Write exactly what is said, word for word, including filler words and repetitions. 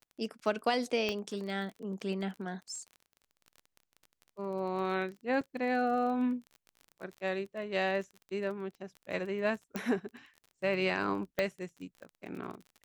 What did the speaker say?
¿Y por cuál te inclina, inclinas más? Por, yo creo, porque ahorita ya he sufrido muchas pérdidas, sería un pececito que no,